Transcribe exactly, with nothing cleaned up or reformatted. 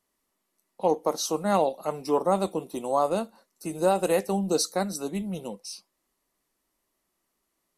El personal amb jornada continuada tindrà dret a un descans de vint minuts.